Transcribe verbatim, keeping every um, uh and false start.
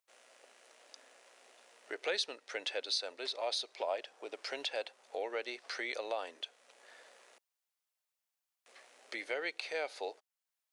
Replacement printhead assemblies are supplied with a printhead already pre-aligned. Be very careful